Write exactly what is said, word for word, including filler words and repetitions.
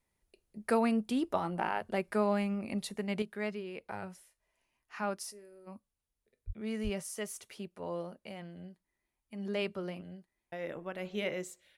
going deep on that, like going into the nitty-gritty of how to really assist people in in labeling. What I hear is